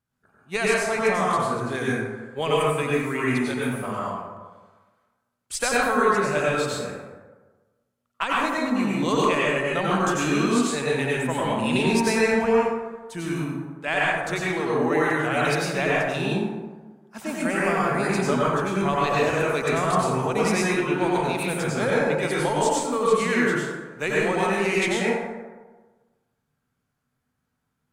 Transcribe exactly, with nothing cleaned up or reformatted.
Yes, yes Klay Thompson has been one of the big three. He's been phenomenal. Steph Curry is ahead of us. I think when you look at number twos and, and, and from a meaning standpoint to that particular Warrior dynasty, that team, I think Draymond Green's number two probably ahead of Klay Thompson. What he's able to do on the defensive end, because most of those years they won N B A championships.